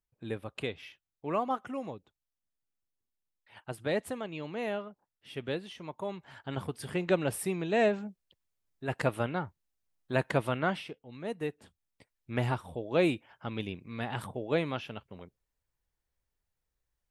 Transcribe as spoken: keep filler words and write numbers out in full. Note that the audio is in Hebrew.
לבקש. הוא לא אמר כלום עוד. אז בעצם אני אומר שבאיזשהו מקום אנחנו צריכים גם לשים לב לכוונה, לכוונה שעומדת מאחורי המילים, מאחורי מה שאנחנו אומרים.